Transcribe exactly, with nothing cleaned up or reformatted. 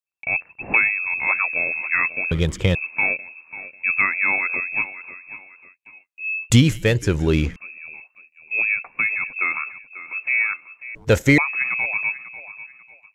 against Kansas. Defensively, the fear